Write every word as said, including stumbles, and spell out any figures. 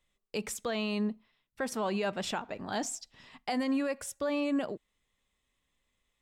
explain, first of all, you have a shopping list, and then you explain